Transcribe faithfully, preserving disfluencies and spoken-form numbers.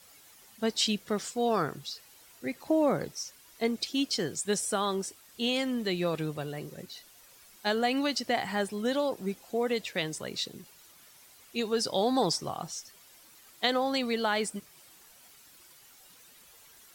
but she performs, records, and teaches the songs in the Yoruba language, a language that has little recorded translation. It was almost lost, and only relies